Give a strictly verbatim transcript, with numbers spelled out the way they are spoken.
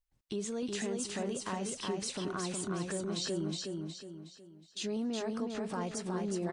Easily transfer the ice cubes from Ice Maker machine. Dream Miracle provides one year